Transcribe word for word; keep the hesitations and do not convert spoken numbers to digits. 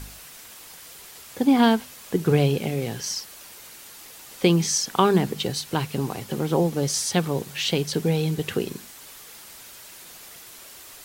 Then you have the grey areas. Things are never just black and white. There are always several shades of grey in between.